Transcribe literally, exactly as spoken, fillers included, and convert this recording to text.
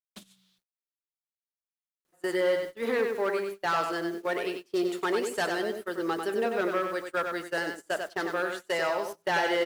visited three hundred forty thousand one hundred eighteen point two seven for the month of November, which represents September sales. That is